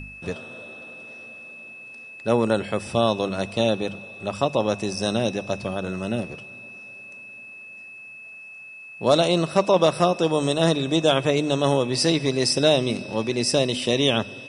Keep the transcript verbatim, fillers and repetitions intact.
لولا الحفاظ الأكابر لخطبت الزنادقة على المنابر. ولئن خطب خاطب من أهل البدع فإنما هو بسيف الإسلام وبلسان الشريعة